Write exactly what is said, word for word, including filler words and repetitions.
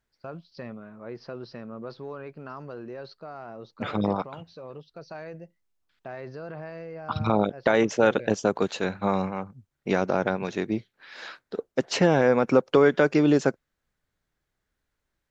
सब सेम है भाई, सब सेम है, बस वो एक नाम बदल दिया उसका। उसका रखा है हाँ फ्रॉन्क्स, और उसका शायद टाइजर है या हाँ, ऐसा कुछ टाइसर करके है। ऐसा कुछ है, हाँ हाँ, याद आ रहा है मुझे भी। तो अच्छा है, मतलब टोयोटा की भी ले सकते